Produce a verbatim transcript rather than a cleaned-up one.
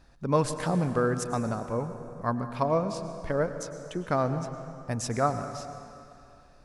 The most common birds on the Napo are macaws, parrots, toucans, and cigalas.